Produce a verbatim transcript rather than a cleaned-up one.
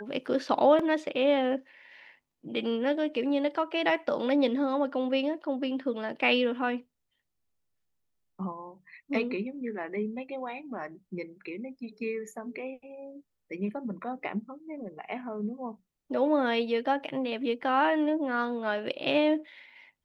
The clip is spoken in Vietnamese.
Vẽ cửa sổ á, nó sẽ, ơ, định nó có, kiểu như, nó có cái đối tượng nó nhìn hơn ở ngoài công viên á, công viên thường là cây đồ thôi. Ồ, ê, Ừm. kiểu, giống như là, đi mấy cái quán mà nhìn, kiểu, nó chill chill xong cái tự nhiên có mình có cảm hứng để mình vẽ hơn, đúng hông? Đúng rồi, vừa có cảnh đẹp, vừa có nước ngon ngồi vẽ.